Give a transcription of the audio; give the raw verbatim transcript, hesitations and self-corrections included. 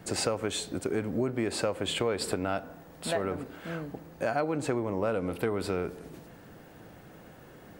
It's a selfish, it would be a selfish choice to not sort of, mm. I wouldn't say we wouldn't let him. If there was a,